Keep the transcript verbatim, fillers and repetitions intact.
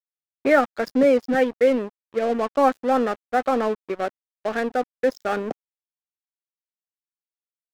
Eakas mees näib end ja oma kaaslannat väga nautivat, vahendab The Sun.